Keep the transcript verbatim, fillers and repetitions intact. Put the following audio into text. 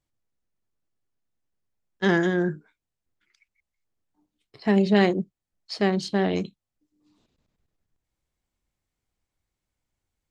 อ่าใช่ใช่ใช่ใช่